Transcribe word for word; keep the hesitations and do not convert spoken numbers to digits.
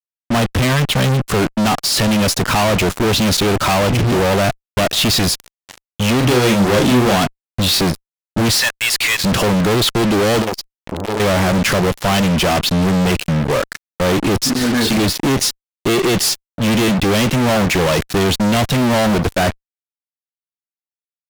my parents or anything for not sending us to college or forcing us to go to college and do all that. But she says, you're doing what you want. She says, we sent these kids and told them, go to school, do all this. They are having trouble finding jobs and you're making work, right? It's, mm-hmm. She goes, it's, it, it's, you didn't do anything wrong with your life. There's nothing wrong with the fact